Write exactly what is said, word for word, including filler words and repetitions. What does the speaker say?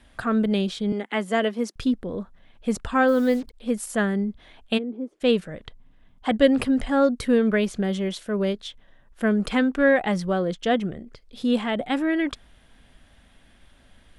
combination as that of his people, his parliament, his son, and his favourite, had been compelled to embrace measures for which, from temper as well as judgment, he had ever entertained